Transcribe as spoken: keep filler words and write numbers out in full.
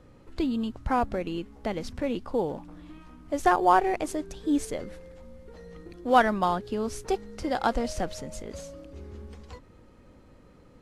a unique property that is pretty cool is that water is adhesive. Water molecules stick to the other substances.